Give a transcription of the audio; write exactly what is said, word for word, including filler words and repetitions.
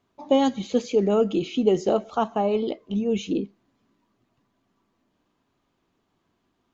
Grand-père du sociologue et philosophe Raphaël Liogier.